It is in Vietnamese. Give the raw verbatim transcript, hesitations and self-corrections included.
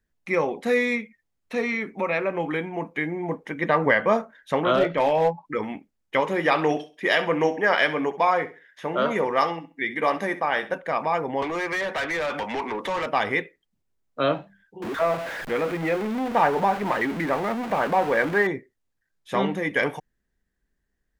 Kiểu thầy thầy bọn em là nộp lên một trên một cái trang web á, xong rồi thầy ờ cho được cho thời gian nộp thì em vẫn nộp nha, em vẫn nộp bài. Xong không ờ hiểu rằng đến cái đoạn thầy tải tất cả bài của mọi người về, tại vì là bấm một nút thôi là tải hết. ờ À, đó là tự nhiên không tải của ba cái máy bị rắn, không tải ba của em về. Xong ừ. thầy cho em